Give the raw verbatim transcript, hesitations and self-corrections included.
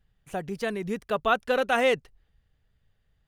साठीच्या निधीत कपात करत आहेत.